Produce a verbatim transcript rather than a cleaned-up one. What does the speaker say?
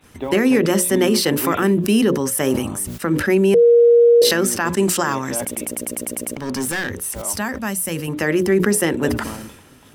They're your destination for unbeatable savings, from premium show-stopping flowers to desserts. Start by saving thirty-three percent with